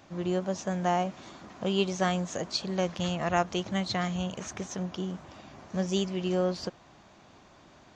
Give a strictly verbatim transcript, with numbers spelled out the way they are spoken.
video पसंद आए और ये डिज़ाइंस अच्छे लगें और आप देखना चाहें इस किस्म की मज़ीद वीडियोस